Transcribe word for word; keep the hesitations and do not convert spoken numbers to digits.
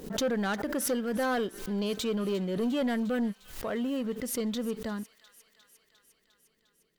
மற்றொரு நாட்டுக்கு செல்வதால் நேற்று என்னுடைய நெருங்கிய நண்பன் பள்ளியை விட்டு சென்று விட்டான்.